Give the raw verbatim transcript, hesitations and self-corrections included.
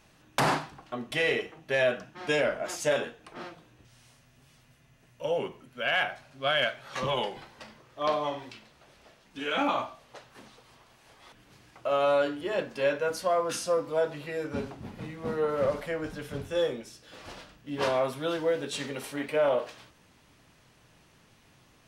I'm gay, Dad. There, I said it. Oh, that, that, oh. Um, yeah. Uh, yeah, Dad, that's why I was so glad to hear that you were okay with different things. You know, I was really worried that you're gonna freak out.